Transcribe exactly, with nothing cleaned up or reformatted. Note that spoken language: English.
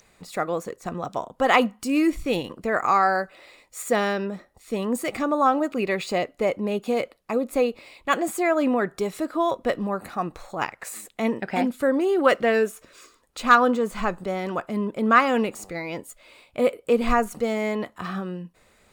struggles at some level. But I do think there are some things that come along with leadership that make it, I would say, not necessarily more difficult, but more complex. And, okay. and for me, what those challenges have been, in, in my own experience, it, it has been um,